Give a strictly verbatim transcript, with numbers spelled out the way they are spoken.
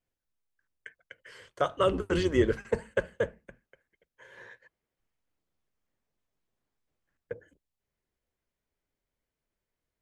Tatlandırıcı diyelim.